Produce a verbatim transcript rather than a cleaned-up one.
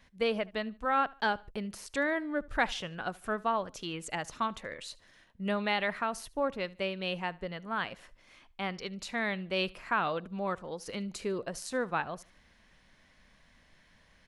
They had been brought up in stern repression of frivolities as haunters, no matter how sportive they may have been in life, and in turn they cowed mortals into a servile